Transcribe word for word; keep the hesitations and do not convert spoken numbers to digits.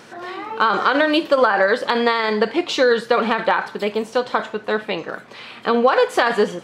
Um, underneath the letters, and then the pictures don't have dots, but they can still touch with their finger. And what it says is